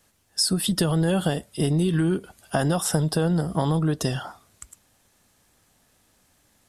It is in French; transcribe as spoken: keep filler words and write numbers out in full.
Sophie Turner est née le à Northampton en Angleterre.